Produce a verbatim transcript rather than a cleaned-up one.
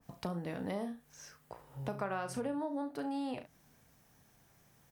あったんだよね。すごい。だからそれも本当に